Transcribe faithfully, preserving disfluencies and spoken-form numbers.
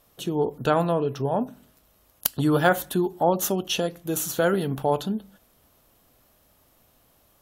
you downloaded ROM, you have to also check, this is very important,